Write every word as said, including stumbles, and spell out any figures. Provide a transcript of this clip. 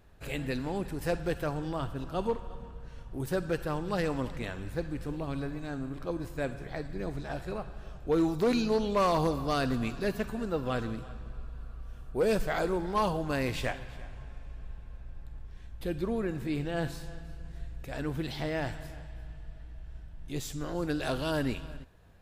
عند الموت وثبته الله في القبر وثبته الله يوم القيامة. يثبت الله الذين آمنوا بالقول الثابت في الحياة الدنيا وفي الآخرة ويضل الله الظالمين. لا تكن من الظالمين. ويفعل الله ما يشاء. تدرون إن فيه ناس كانوا في الحياة يسمعون الأغاني